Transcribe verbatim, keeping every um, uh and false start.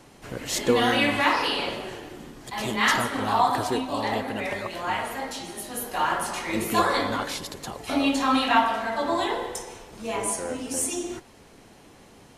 Story. Now you're ready. I can't and talk loud because we're all up in a bathroom. Realized that Jesus was God's true It'd be son. Obnoxious to talk about. Can you tell me about the purple balloon? Yes. Well, you see.